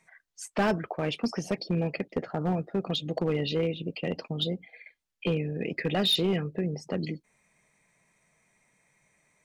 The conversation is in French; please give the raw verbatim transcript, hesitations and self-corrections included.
stable, quoi. Et je pense que c'est ça qui me manquait peut-être avant un peu quand j'ai beaucoup voyagé, j'ai vécu à l'étranger, et, euh, et que là j'ai un peu une stabilité.